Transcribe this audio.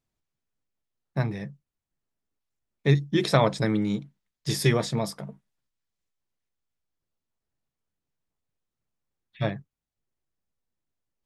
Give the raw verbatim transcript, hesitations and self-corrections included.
なんで、え、ゆきさんはちなみに自炊はしますか？はい。